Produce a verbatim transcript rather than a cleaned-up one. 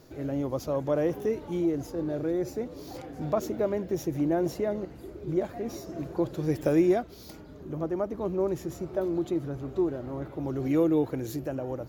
el año pasado para este, y el C N R S. Básicamente se financian viajes y costos de estadía. Los matemáticos no necesitan mucha infraestructura, no es como los biólogos que necesitan laboratorios.